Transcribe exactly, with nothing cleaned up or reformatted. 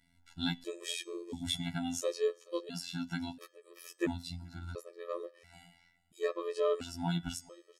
lekkim uśmiechem w zasadzie odniósł się do tego w tym odcinku, który teraz nagrywamy. Ja powiedziałem, że z mojej perspektywy